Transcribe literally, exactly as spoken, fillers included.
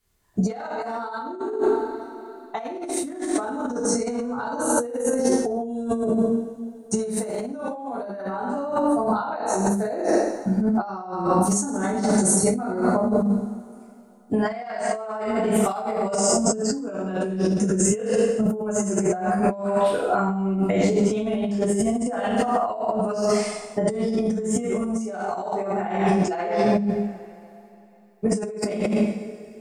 Ja, wir haben eigentlich viel spannende Themen. Alles dreht sich um die Veränderung oder der Wandel vom Arbeitsumfeld. Mhm. Ähm, wie sind wir eigentlich auf das Thema gekommen? Naja, es war immer die Frage, was unsere Zuhörer natürlich interessiert und wo man sich so Gedanken macht, ähm, welche Themen interessieren sie einfach auch und was natürlich interessiert uns ja auch, wir haben ja eigentlich den gleichen, wie soll ich sagen,